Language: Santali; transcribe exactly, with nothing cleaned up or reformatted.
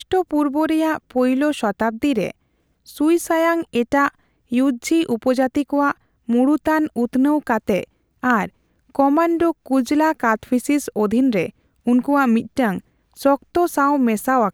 ᱠᱷᱨᱤᱥᱴᱚᱯᱩᱨᱵᱚ ᱨᱮᱭᱟᱜ ᱯᱳᱭᱞᱳ ᱥᱚᱛᱟᱵᱫᱤ ᱨᱮ ᱥᱩᱭᱥᱟᱭᱟᱝ ᱮᱴᱟᱜ ᱤᱭᱩᱡᱷᱤ ᱩᱯᱚᱡᱟᱹᱛᱤ ᱠᱚᱣᱟᱜ ᱢᱩᱬᱩᱛᱟᱱ ᱩᱛᱱᱟᱹᱣ ᱠᱟᱛᱮ ᱟᱨ ᱠᱚᱢᱟᱱᱰᱳ ᱠᱩᱡᱞᱟ ᱠᱟᱫᱯᱷᱤᱥᱤᱥ ᱚᱫᱷᱤᱱ ᱨᱮ ᱩᱱᱠᱩᱣᱟᱜ ᱢᱤᱫᱴᱟᱝ ᱥᱚᱠᱛᱚ ᱥᱟᱣ ᱢᱮᱥᱟᱣ ᱟᱠᱟᱱᱟ ᱾